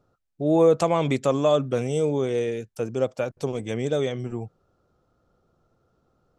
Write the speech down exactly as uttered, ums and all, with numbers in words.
وطبعا بيطلعوا البانيه والتتبيله بتاعتهم الجميله ويعملوه.